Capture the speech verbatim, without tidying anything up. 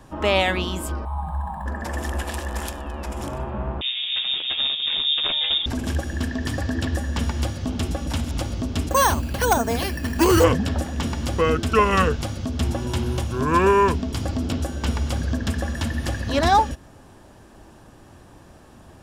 Berries. Well, hello there. Back there. You know,